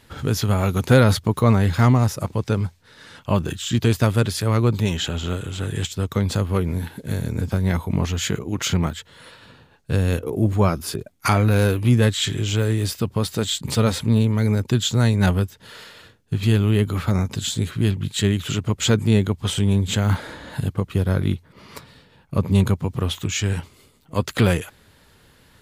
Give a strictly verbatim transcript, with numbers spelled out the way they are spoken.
wezwała go teraz, pokonaj Hamas, a potem odejdź. Czyli to jest ta wersja łagodniejsza, że, że jeszcze do końca wojny Netanjahu może się utrzymać u władzy. Ale widać, że jest to postać coraz mniej magnetyczna i nawet wielu jego fanatycznych wielbicieli, którzy poprzednie jego posunięcia popierali, od niego po prostu się odkleja.